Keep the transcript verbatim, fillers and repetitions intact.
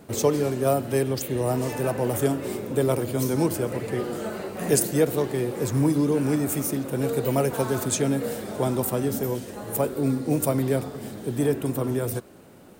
Solidaridad de los ciudadanos, de la población de la región de Murcia, porque es cierto que es muy duro, muy difícil tener que tomar estas decisiones cuando fallece un, un familiar directo, un familiar cercano.